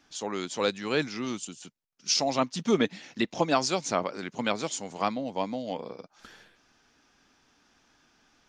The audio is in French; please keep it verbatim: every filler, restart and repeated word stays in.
sur, le, sur la durée, le jeu se, se change un petit peu, mais les premières heures, ça, les premières heures sont vraiment, vraiment... Euh...